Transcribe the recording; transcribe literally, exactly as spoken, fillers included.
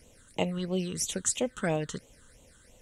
and we will use Twixtor Pro to